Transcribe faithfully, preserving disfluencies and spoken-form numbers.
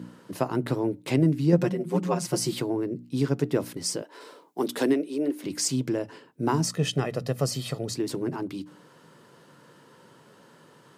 Verankerung kennen wir bei den Vaudoise-Versicherungen Ihre Bedürfnisse und können Ihnen flexible, maßgeschneiderte Versicherungslösungen anbieten.